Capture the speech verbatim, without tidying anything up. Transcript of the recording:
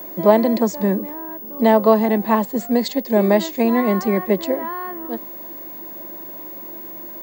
Blend until smooth. Now go ahead and pass this mixture through a mesh strainer into your pitcher.